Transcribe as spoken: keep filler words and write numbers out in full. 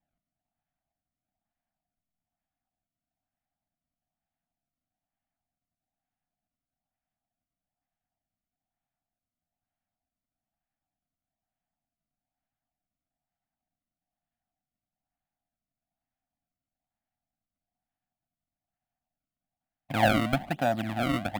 البحث بتاع بالنسبة لي البحث